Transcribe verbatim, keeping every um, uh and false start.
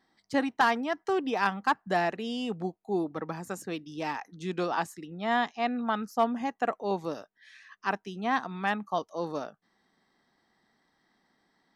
Ceritanya tuh diangkat dari buku berbahasa Swedia. Judul aslinya En man som heter Ove. Artinya A Man Called Ove.